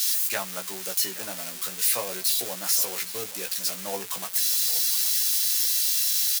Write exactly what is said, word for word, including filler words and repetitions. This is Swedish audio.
gamla goda tiderna när de kunde förutspå nästa års budget med så noll komma